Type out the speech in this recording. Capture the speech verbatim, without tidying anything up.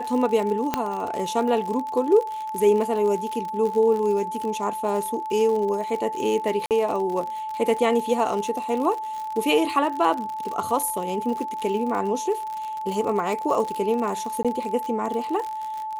هما بيعملوها شامله الجروب كله، زي مثلا يوديكي البلو هول ويوديكي مش عارفه سوق ايه وحتت ايه تاريخيه او حتت يعني فيها انشطه حلوه. وفي ايه رحلات بقى بتبقى خاصه، يعني انت ممكن تتكلمي مع المشرف اللي هيبقى معاكوا او تتكلمي مع الشخص اللي انت حجزتي معاه الرحله